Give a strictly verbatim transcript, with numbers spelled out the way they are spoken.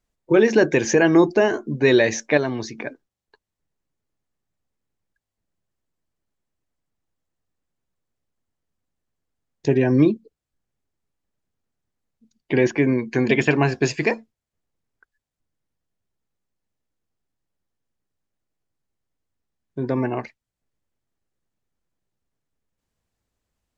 ¿Cuál es la tercera nota de la escala musical? ¿Sería mi? ¿Crees que tendría que ser más específica? El do menor.